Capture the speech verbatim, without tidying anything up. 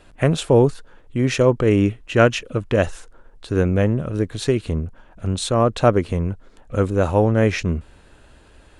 Henceforth you shall be judge of death to the men of the Kosekin and Sar Tabakin over the whole nation.